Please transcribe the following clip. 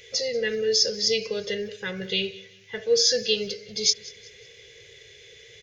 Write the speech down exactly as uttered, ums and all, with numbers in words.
Two members of the Gordon family have also gained distinction.